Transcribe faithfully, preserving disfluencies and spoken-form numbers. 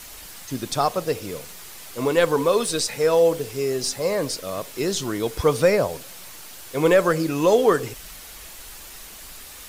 to the top of the hill. And whenever Moses held his hands up, Israel prevailed. And whenever he lowered